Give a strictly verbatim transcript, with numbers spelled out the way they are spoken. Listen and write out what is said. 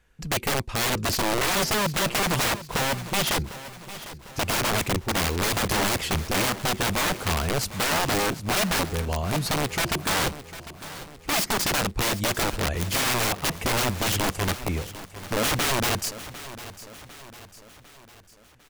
to become part of this amazing decade hub called Vision. Together we can put our love into action to help people of all kinds build or rebuild their lives in the truth of God. Please consider the part you can play during our upcoming Vision-a-thon appeal. For everyone that's